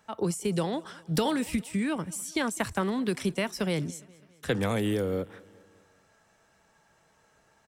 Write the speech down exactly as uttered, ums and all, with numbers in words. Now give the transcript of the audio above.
au cédant dans le futur si un certain nombre de critères se réalisent. Très bien. Et euh...